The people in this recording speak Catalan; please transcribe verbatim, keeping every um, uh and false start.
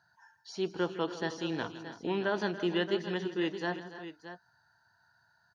Ciprofloxacina, un dels antibiòtics més utilitzats.